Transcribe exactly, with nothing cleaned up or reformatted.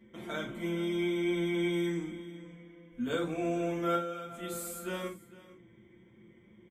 حكيم له ما في السماوات